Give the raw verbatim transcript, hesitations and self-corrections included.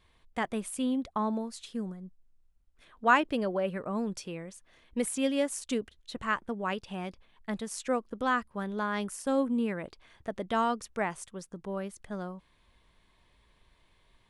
that they seemed almost human. Wiping away her own tears, Miss Celia stooped to pat the white head and to stroke the black one lying so near it that the dog's breast was the boy's pillow.